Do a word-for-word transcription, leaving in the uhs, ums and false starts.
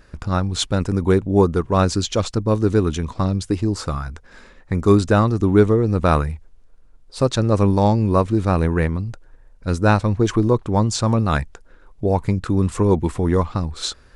Time was spent in the great wood that rises just above the village and climbs the hillside, and goes down to the river in the valley. Such another long, lovely valley, Raymond, as that on which we looked one summer night, walking to and fro before your house.